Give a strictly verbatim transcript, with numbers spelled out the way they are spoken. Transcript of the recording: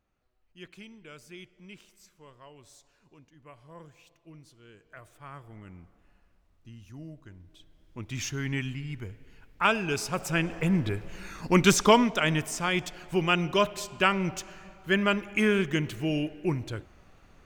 Ihr Kinder, seht nichts voraus und überhorcht unsere Erfahrungen. Die Jugend und die schöne Liebe, alles hat sein Ende. Und es kommt eine Zeit, wo man Gott dankt, wenn man irgendwo untergeht.